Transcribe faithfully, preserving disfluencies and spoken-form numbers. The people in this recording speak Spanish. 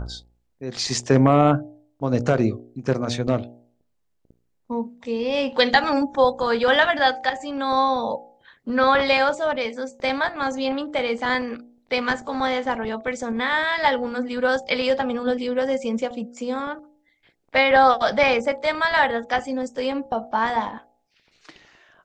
el sistema monetario internacional. Ok, cuéntame un poco. Yo la verdad casi no, no leo sobre esos temas, más bien me interesan temas como de desarrollo personal, algunos libros, he leído también unos libros de ciencia ficción, pero de ese tema la verdad casi no estoy empapada.